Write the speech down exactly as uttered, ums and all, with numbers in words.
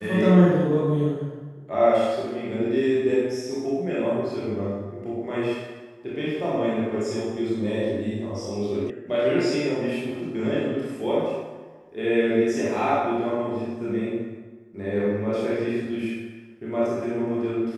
E Qual o aí, tamanho do bagulho? ah, acho que se eu não me engano, ele deve ser um pouco menor que o ser humano. Um pouco mais. Depende do tamanho, né? Pode ser um peso médio ali em relação aos outros. Mas mesmo assim, é um bicho muito grande, muito forte. É, além de ser rápido, tem uma mordida também, né? Uma das características dos primatas é ter uma mordida muito